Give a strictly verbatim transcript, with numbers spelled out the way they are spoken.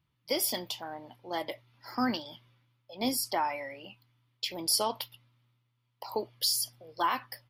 This in turn led Hearne, in his diary, to insult Pope's lack